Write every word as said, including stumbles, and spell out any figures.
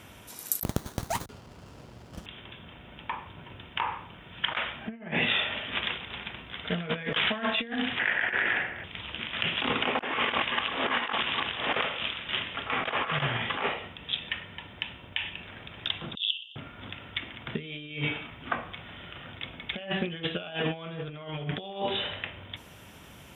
Alright. Got my bag of parts here. Passenger side one is a normal bolt.